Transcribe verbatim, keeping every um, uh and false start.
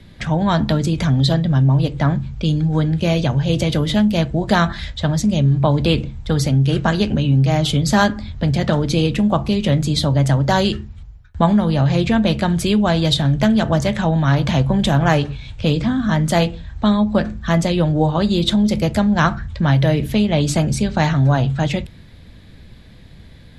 草案導致騰訊同埋網易等電玩嘅遊戲製造商嘅股價上個星期五暴跌，造成幾百億美元嘅損失，並且導致中國基準指數嘅走低。網絡遊戲將被禁止為日常登入或者購買提供獎勵，其他限制包括限制用戶可以充值嘅金額，同埋對非理性消費行為發出